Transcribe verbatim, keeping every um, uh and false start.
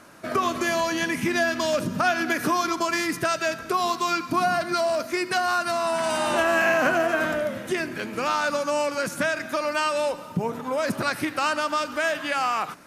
Donde hoy elegiremos al mejor humorista de todo el pueblo gitano. ¡Eh! Quien tendrá el honor de ser coronado por nuestra gitana más bella.